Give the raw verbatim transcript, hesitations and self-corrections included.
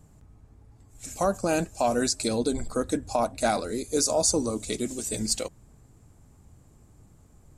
Parkland Potters Guild and Crooked Pot Gallery is also located within Stouffville.